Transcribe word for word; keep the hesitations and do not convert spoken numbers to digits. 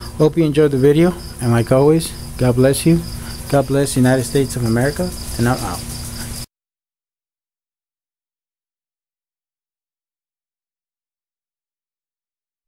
Hope you enjoyed the video, and like always, God bless you. God bless the United States of America, and I'm out.